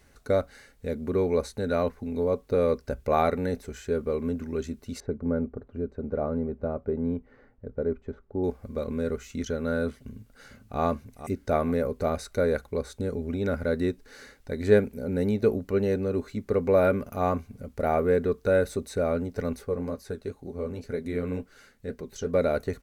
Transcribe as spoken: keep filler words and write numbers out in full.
jak budou vlastně dál fungovat teplárny, což je velmi důležitý segment, protože centrální vytápění je tady v Česku velmi rozšířené a i tam je otázka, jak vlastně uhlí nahradit. Takže není to úplně jednoduchý problém a právě do té sociální transformace těch uhelných regionů je potřeba dát těch